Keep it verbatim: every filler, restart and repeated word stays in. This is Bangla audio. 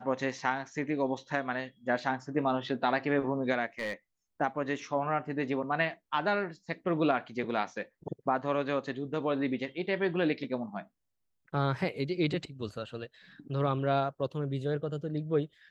হচ্ছে সাংস্কৃতিক অবস্থায় মানে যারা সাংস্কৃতিক মানুষের তারা কিভাবে ভূমিকা রাখে, তারপর যে শরণার্থীদের জীবন মানে আদার সেক্টর গুলো আর কি যেগুলো আছে, বা ধরো যে হচ্ছে যুদ্ধাপরাধী বিচার, এই টাইপের গুলো লিখলে কেমন হয়? আহ হ্যাঁ, এটা এটা ঠিক বলছো আসলে। ধরো আমরা প্রথমে বিজয়ের কথা তো লিখবোই,